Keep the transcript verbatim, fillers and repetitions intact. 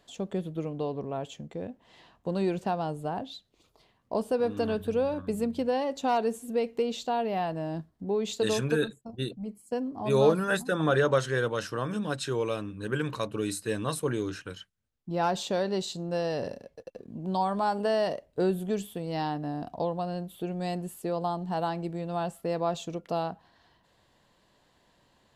Çok kötü durumda olurlar çünkü. Bunu yürütemezler. O sebepten ötürü Hmm. bizimki de çaresiz bekleyişler yani. Bu işte E şimdi doktorası bir, bitsin bir o ondan sonra. üniversite mi var ya, başka yere başvuramıyor mu açığı olan, ne bileyim, kadro isteyen, nasıl oluyor o işler? Ya şöyle şimdi normalde özgürsün yani. Orman Endüstri Mühendisliği olan herhangi bir üniversiteye başvurup da